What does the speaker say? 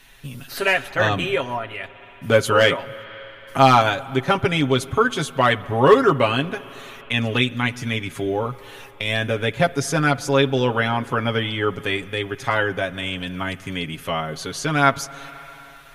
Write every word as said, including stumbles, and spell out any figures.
You know. Snaps turned um, heel on you. That's right. Uh, the company was purchased by Broderbund in late nineteen eighty-four, and uh, they kept the Synapse label around for another year, but they, they retired that name in nineteen eighty-five. So Synapse